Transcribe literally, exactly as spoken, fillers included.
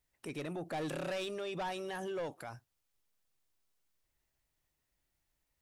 que quieren buscar el reino y vainas locas.